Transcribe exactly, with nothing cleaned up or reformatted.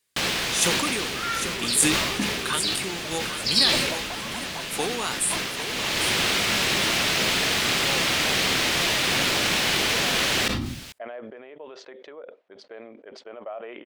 食料、水、環境を未来をフォーアース。And I've been able to stick to it. It's been it's been about eight